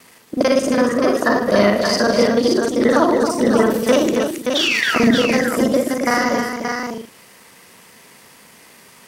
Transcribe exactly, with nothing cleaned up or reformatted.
There is no space out there, so the wind blows in your face, and you can see the sky.